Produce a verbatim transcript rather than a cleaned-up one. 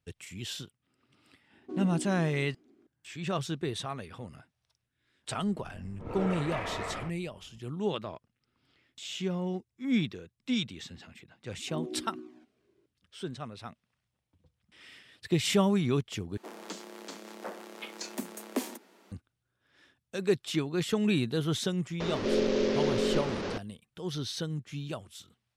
的局势。那么在徐孝嗣被杀了以后呢，掌管宫内要事、城内要事就落到萧玉的弟弟身上去了，叫萧畅，顺畅的畅。这个萧玉有九个，那个九个兄弟都是身居要职，包括萧衍在内，都是身居要职。